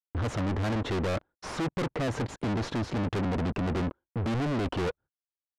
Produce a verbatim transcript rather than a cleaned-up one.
സംവിധാനം ചെയ്ത super cassettes industries limited നിർമ്മിക്കുന്നതും ബിനിനിലേക്ക്